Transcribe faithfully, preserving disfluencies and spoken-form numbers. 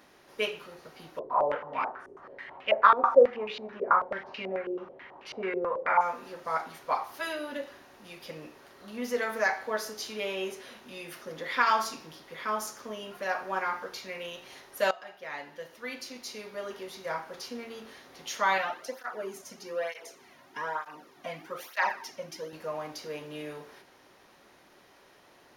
big group of people all at once. It also gives you the opportunity to, um, you've bought, you've bought food, you can use it over that course of two days, you've cleaned your house, you can keep your house clean for that one opportunity. So again, the three two two really gives you the opportunity to try out different ways to do it um, and perfect until you go into a new